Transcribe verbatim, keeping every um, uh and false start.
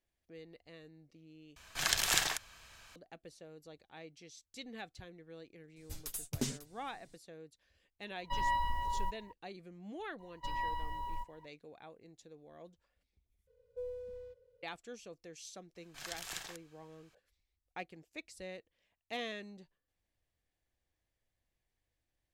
and the episodes, like I just didn't have time to really interview them, which is why they're raw episodes. And I just, so then I even more want to hear them before they go out into the world after. So if there's something drastically wrong, I can fix it. And